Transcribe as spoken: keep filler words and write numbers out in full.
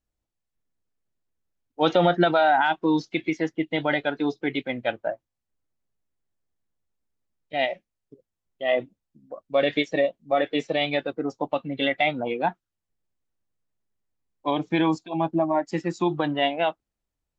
वो तो मतलब अ, आप उसके पीसेस कितने बड़े करते हो उस पर डिपेंड करता है। क्या है, क्या है, ब- बड़े पीस रहे, बड़े पीस रहेंगे तो फिर उसको पकने के लिए टाइम लगेगा। और फिर उसको मतलब अच्छे से सूप बन जाएंगे।